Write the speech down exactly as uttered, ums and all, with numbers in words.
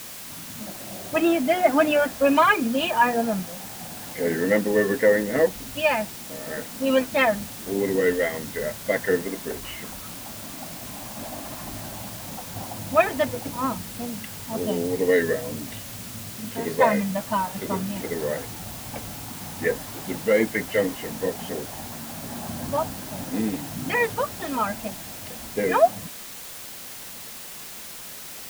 When you did it, when you remind me, I remember. Okay, you remember where we're going now? Yes. All right. We will turn. All the way round, yeah. Back over the bridge. Where is the bridge? Oh, okay. All the way round. To the right. In the car to, the, to the right. Yes, it's a very big junction, Vauxhall. Vauxhall? Mm. There is Vauxhall Market. There no?